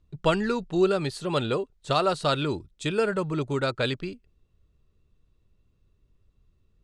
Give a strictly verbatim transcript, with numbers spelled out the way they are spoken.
పండ్లు, పూల మిశ్రమంలో చాలా సార్లు చిల్లర డబ్బులు కూడా కలిపి